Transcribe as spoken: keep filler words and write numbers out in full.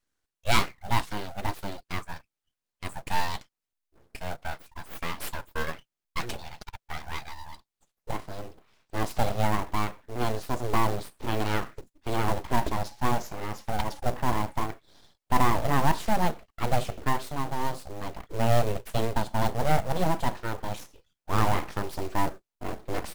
yeah, we definitely, we definitely have a, have a good group of, of friends so far. I'm getting at that point right now. Definitely, nice to hear like that. Man, just wasn't bad just hanging out, hanging out with the coaches twice, and that's pretty, that's pretty cool right there. But, uh, you know, what's your, like, I guess your personal goals, and, like, where the team goes, but, like, what do you, what do you hope to accomplish while that comes in for, like, the next